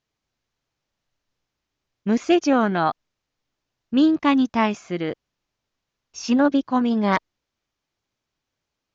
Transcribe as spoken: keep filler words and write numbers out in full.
無施錠の民家に対する忍び込みが